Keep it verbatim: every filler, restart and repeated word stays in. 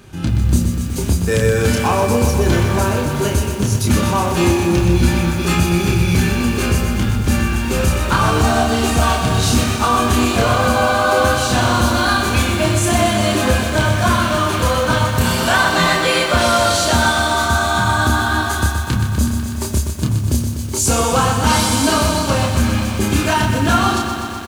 There's always been a quiet place to harbor. Our love is like a ship on the ocean. We've been sailing with the cargo full of love and devotion. So I'd like to know where you got the notion.